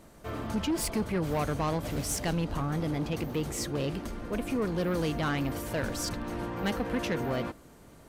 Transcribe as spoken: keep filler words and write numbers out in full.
Would you scoop your water bottle through a scummy pond and then take a big swig? What if you were literally dying of thirst? Michael Pritchard would.